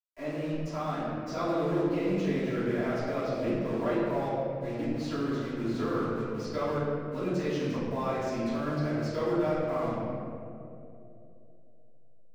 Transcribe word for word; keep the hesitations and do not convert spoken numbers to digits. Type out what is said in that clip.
Anytime. Tell a real game changer if you ask us. Make the right call and get the service you deserve with Discover. Limitations apply. See terms at discover dot com.